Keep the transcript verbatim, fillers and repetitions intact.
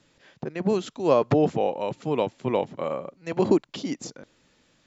the neighbourhood school are both for uh full of full of uh neighbourhood kids